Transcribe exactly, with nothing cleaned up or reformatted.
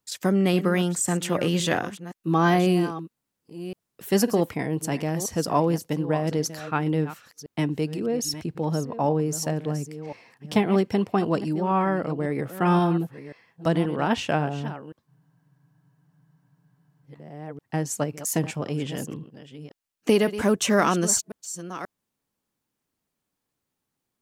from neighboring Central Asia. My physical appearance, I guess, has always been read as kind of ambiguous. People have always said, like, I can't really pinpoint what you are or where you're from. But in Russia, as like Central Asian, they'd approach her on the streets